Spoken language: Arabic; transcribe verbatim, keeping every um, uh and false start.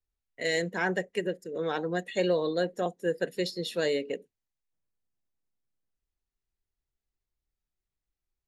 آه، انت عندك كده بتبقى معلومات حلوة والله، بتقعد تفرفشني شوية كده.